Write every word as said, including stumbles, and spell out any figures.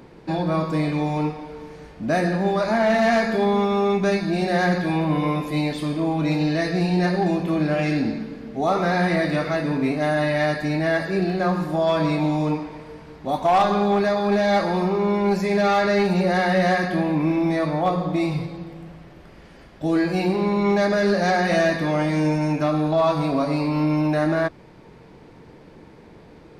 مبطلون بل هو آيات بينات في صدور الذين أوتوا العلم وما يجحد بآياتنا إلا الظالمون وقالوا لولا أنزل عليه آيات من ربه قل إنما الآيات عند الله وإنما